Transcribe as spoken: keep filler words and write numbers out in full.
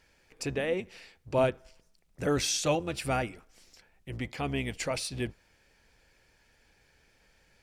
today, but there's so much value in becoming a trusted